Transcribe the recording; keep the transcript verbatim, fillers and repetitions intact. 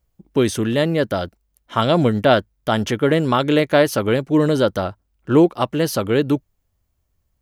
पयसुल्ल्यान येतात, हांगा म्हणटात, तांचेकडेन मागलें काय सगळें पूर्ण जाता, लोक आपलें सगळें दूख